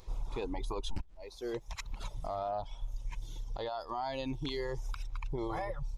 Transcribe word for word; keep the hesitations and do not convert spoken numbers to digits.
because it makes it look so much nicer. Uh, I got Ryan in here, who